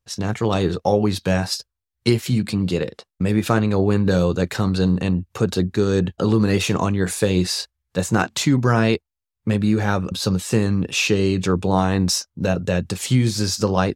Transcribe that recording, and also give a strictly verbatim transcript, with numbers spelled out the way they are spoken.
This natural light is always best if you can get it. Maybe finding a window that comes in and puts a good illumination on your face that's not too bright. Maybe you have some thin shades or blinds that, that diffuses the light